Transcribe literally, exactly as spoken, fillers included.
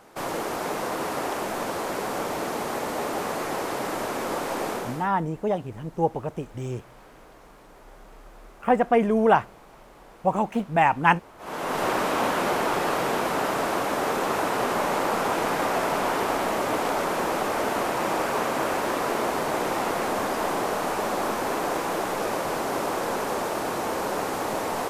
หน้านี้ก็ยังเห็นทั้งตัวปกติดีใครจะไปรู้ล่ะว่าเขาคิดแบบนั้น